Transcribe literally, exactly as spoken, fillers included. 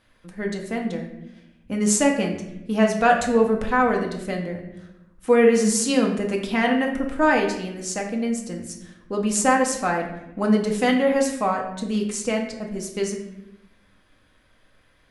her defender. In the second, he has but to overpower the defender, for it is assumed that the canon of propriety in the second instance will be satisfied when the defender has fought to the extent of his physical